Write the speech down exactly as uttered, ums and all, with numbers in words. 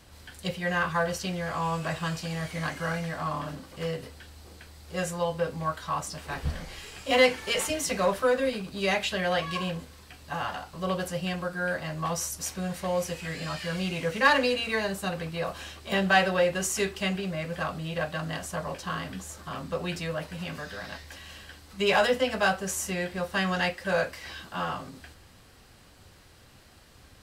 if you're not harvesting your own by hunting, or if you're not growing your own, it is a little bit more cost effective. And it, it seems to go further. You, you actually are like getting uh, little bits of hamburger and most spoonfuls if you're, you know, if you're a meat eater. If you're not a meat eater, then it's not a big deal. And by the way, this soup can be made without meat. I've done that several times, um, but we do like the hamburger in it. The other thing about this soup, you'll find when I cook, um,